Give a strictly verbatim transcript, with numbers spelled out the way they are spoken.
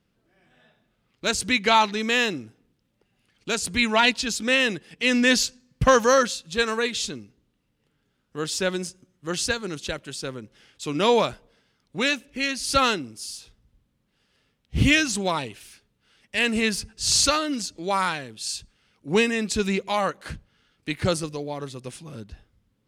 Let's be godly men. Let's be righteous men in this perverse generation. Verse seven, verse seven of chapter seven. So Noah, with his sons, his wife, and his sons' wives, went into the ark because of the waters of the flood.